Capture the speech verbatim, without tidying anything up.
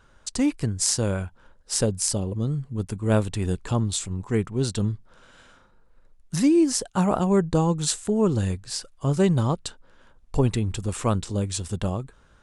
"Mistaken, sir," said Solomon, with the gravity that comes from great wisdom. "These are our dog's forelegs, are they not?" pointing to the front legs of the dog.